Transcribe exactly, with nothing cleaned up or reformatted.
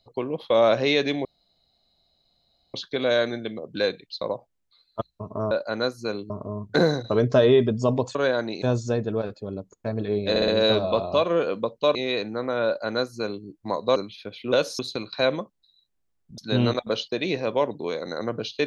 كله، فهي دي المشكله يعني اللي مقابلاني بصراحه. اه اه انزل. اه آه. طب انت ايه بتظبط يعني فيها ازاي دلوقتي، ولا بتعمل ايه يعني انت؟ أه بضطر بضطر ايه ان انا انزل، ما اقدرش في فلوس فلوس الخامه، لان امم انا بشتريها برضو، يعني انا بشتري